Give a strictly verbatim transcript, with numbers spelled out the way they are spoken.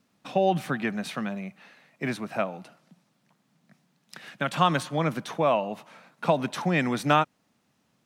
hold forgiveness from any, it is withheld. Now, Thomas, one of the twelve, called the twin, was not